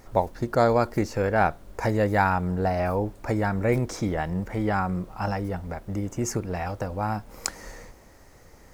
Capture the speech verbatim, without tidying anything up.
บอกพี่ก้อยว่าคือเชิดแบบพยายามแล้วพยายามเร่งเขียนพยายามอะไรอย่างแบบดีที่สุดแล้วแต่ว่า